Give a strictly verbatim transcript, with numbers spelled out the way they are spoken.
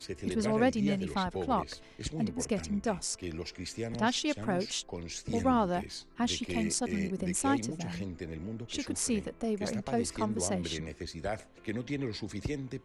It was already nearly five o'clock, and it was getting dusk. But as she approached, or rather, as she came suddenly within sight of them, she could see that they were in close conversation.